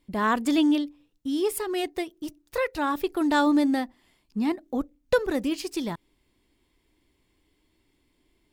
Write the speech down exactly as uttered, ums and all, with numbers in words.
ഡാർജിലിംഗിൽ ഈ സമയത്ത് ഇത്ര ട്രാഫിക് ഉണ്ടാവുമെന്ന് ഞാൻ ഒട്ടും പ്രതീക്ഷിച്ചില്ല.